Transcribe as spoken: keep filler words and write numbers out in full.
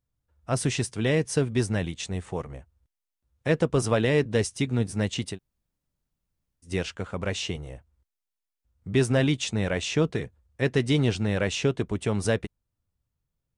осуществляется в безналичной форме. Это позволяет достигнуть значительных издержках обращения. Безналичные расчеты – это денежные расчеты путем записи